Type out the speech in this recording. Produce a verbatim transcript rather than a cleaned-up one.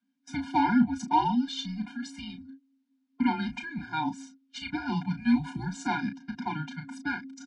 So far it was all she had foreseen. But on entering the house, she beheld what no foresight had taught her to expect.